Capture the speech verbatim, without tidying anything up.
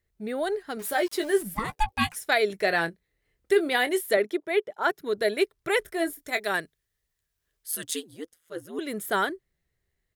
میون ہمسایہ چھنہٕ زانٛہہ تہ ٹیکس فایل کران تہٕ میٛانہ سڑکہ پیٹھ اتھ متعلق پریتھ کٲنسہ تھیکان۔ سہ چھ یُتھ فضوٗل انسان۔